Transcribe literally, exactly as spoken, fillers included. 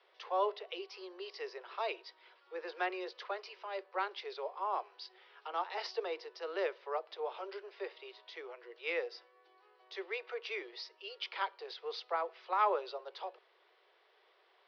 twelve to eighteen meters in height, with as many as twenty-five branches or arms, and are estimated to live for up to one hundred fifty to two hundred years. To reproduce, each cactus will sprout flowers on the top.